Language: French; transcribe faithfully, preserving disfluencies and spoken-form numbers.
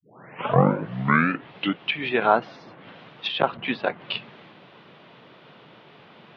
de Tugéras, Chartuzac.